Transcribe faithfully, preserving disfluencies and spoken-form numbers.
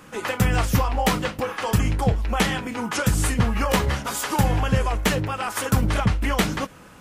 Te me da su amor de Puerto Rico, Miami, New Jersey, New York. A school me levanté para ser un campeón.